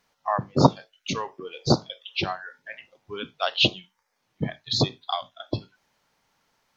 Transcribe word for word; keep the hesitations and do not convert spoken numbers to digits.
Armies had to throw bullets at each other, and if a bullet touched you, you had to sit out until